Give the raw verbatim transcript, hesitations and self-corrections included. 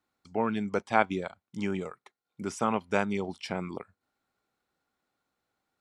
was born in Batavia, New York, the son of Daniel Chandler.